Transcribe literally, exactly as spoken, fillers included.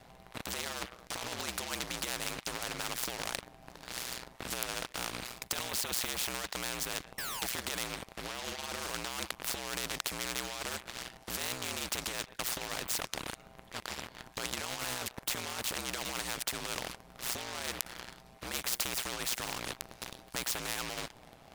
they are probably going to be getting the right amount of fluoride. The um, Dental Association recommends that if you're getting well water or non-fluoridated community water, then you need to get a fluoride supplement. But you don't want to have too much and you don't want to have too little. Fluoride makes teeth really strong. It makes enamel